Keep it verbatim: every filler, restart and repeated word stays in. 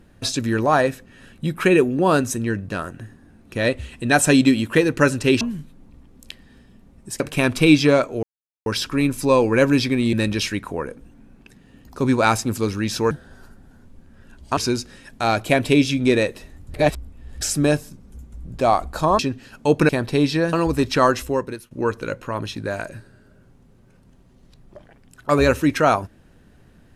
rest of your life. You create it once and you're done. Okay, and that's how you do it. You create the presentation. It's got Camtasia or, or ScreenFlow or whatever it is you're going to use, and then just record it. A couple people asking for those resources. Uh, Camtasia you can get at smith dot com. Open up Camtasia. I don't know what they charge for it, but it's worth it. I promise you that. Oh, they got a free trial.